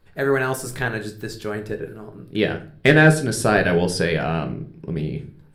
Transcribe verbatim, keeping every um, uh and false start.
Everyone else is kind of just disjointed and all. Yeah. And as an aside, I will say, um, let me